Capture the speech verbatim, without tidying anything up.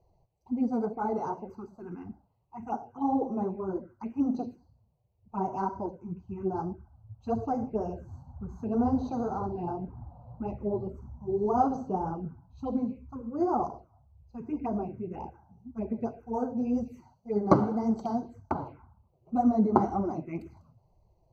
These are the fried apples with cinnamon. I thought, oh my word, I can just buy apples and can them just like this with cinnamon and sugar on them. My oldest loves them. She'll be thrilled. So I think I might do that. I picked up four of these. They're ninety-nine cents. But I'm going to do my own, I think.